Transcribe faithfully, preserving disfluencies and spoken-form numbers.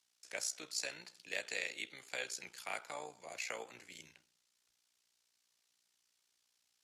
Als Gastdozent lehrte er ebenfalls in Krakau, Warschau und Wien.